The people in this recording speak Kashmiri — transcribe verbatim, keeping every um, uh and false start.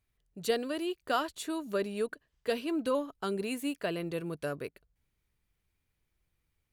جَنؤری کَہہ چھُ ؤرۍ یُک کَہِم دۄہ اَنگریزی کیلنڈر مُطٲبِق۔